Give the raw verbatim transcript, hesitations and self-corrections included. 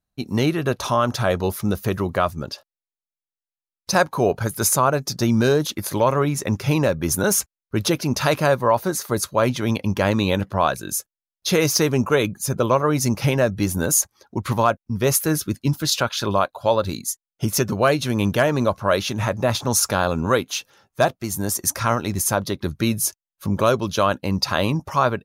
It needed a timetable from the federal government. Tabcorp has decided to demerge its lotteries and Keno business, rejecting takeover offers for its wagering and gaming enterprises. Chair Stephen Gregg said the lotteries and Keno business would provide investors with infrastructure-like qualities. He said the wagering and gaming operation had national scale and reach. That business is currently the subject of bids from global giant Entain, private